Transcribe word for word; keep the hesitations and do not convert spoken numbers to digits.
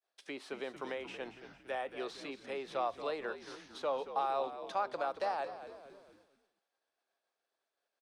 piece of information that you'll see pays off later. So I'll talk about that